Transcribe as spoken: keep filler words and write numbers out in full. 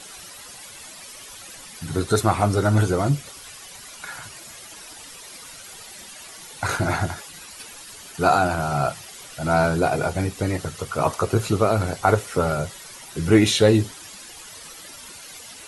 انت كنت بتسمع حمزة نمر زمان؟ لا انا انا لا الاغاني التانية كنت ك- كطفل بقى عارف آه، ابريق الشاي.